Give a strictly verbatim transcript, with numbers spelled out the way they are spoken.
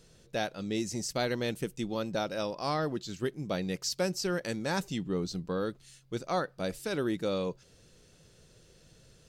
That Amazing Spider-Man fifty-one dot L R, which is written by Nick Spencer and Matthew Rosenberg, with art by Federico